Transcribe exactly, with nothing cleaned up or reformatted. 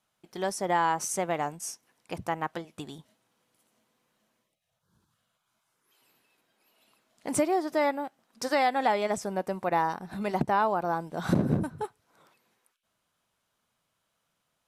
El título será Severance, que está en Apple T V. En serio, yo todavía no, yo todavía no la vi en la segunda temporada. Me la estaba guardando.